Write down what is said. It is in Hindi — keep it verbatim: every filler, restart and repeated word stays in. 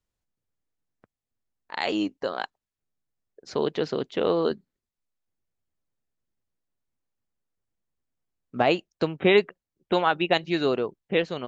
आई तो सोचो सोचो। भाई तुम फिर तुम अभी कंफ्यूज हो रहे हो, फिर सुनो।